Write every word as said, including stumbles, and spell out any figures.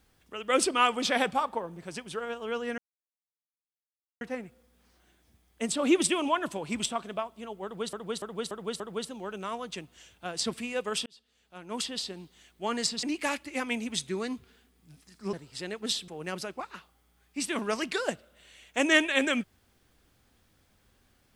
Brother Brosom, I wish I had popcorn because it was really, really entertaining. And so he was doing wonderful. He was talking about, you know, word of wisdom, word of wisdom, word of wisdom, word of wisdom, word of knowledge, and uh, Sophia versus uh, Gnosis, and one is this. And he got, to, I mean, he was doing studies, and it was full. And I was like, wow, he's doing really good. And then, and then